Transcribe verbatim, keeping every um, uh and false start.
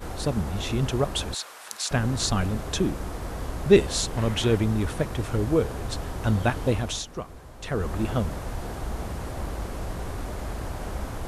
Suddenly she interrupts herself and stands silent too. This on observing the effect of her words, and that they have struck terribly home.